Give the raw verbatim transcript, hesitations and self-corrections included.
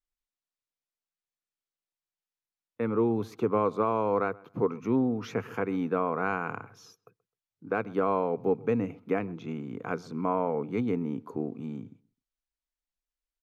امروز که بازارت پرجوش خریدار است، دریاب و بنه گنجی از مایه نیکویی.